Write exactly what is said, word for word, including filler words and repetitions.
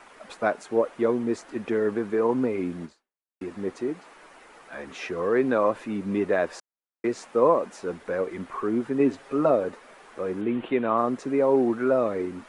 Perhaps that's what young Mister d'Urberville means, he admitted. And sure enough, he mid have serious thoughts about improving his blood by linking on to the old line.